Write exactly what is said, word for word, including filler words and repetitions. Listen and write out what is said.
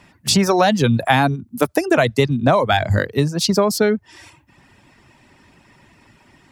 She's a legend. And the thing that I didn't know about her is that she's also